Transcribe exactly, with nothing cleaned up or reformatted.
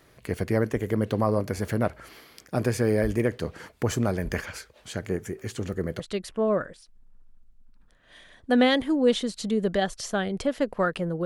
que efectivamente, que, que me he tomado antes de cenar, antes del directo, pues unas lentejas. O sea que esto es lo que me toca. Explorers. The man who wishes to do the best scientific work in the